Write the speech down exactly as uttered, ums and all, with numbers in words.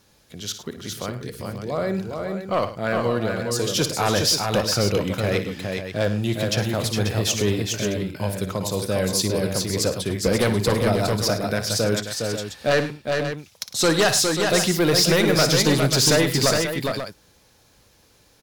I can just quickly find it online. Oh, I am already on it. So it's just alice dot co dot U K, and you can check out some of the history history of the consoles there and see what the company is up to. But again, we talked about that in the second episode. Um, um, so yes, so yes, thank you for listening, and that just leaves me to say if you'd like.